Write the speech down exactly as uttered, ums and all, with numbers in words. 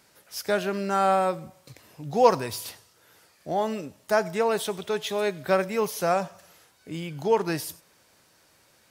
скажем, на гордость. Он так делает, чтобы тот человек гордился, и гордость